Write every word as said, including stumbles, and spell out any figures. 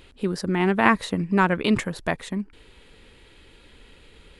He was a man of action, not of introspection.